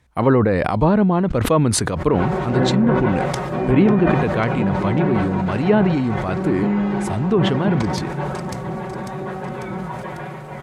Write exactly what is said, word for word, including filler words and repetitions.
அவளோட அபாரமான பெர்ஃபார்மன்ஸுக்கு அப்புறம் அந்த சின்ன பொண்ணு பெரியவங்க கிட்ட காட்டின பணிவையும் மரியாதையையும் பார்த்து சந்தோஷமா இருந்துச்சு.